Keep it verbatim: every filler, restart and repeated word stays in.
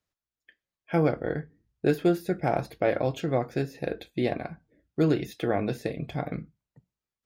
However, this was surpassed by Ultravox's hit "Vienna", released around the same time.